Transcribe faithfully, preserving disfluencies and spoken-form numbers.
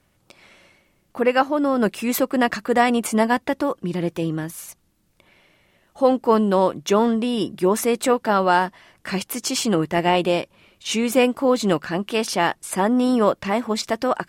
これが炎の急速な拡大につながったと見られています。香港のジョン・リー行政長官は過失致死の疑いで修繕工事の関係者さんにんを逮捕したと明